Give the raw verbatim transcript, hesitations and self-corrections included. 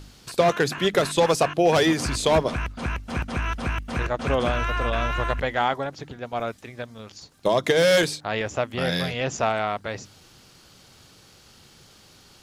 Stalkers, pica, sova essa porra aí, se sova. Ele tá trolando, tá trolando. Foi pra pegar água, não é possível que ele demora trinta minutos. Stalkers! Aí, eu sabia, eu conheço a besta.